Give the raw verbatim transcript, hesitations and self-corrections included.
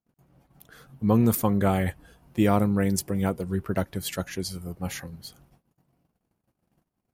Among the fungi, the autumn rains bring out the reproductive structures of the mushrooms.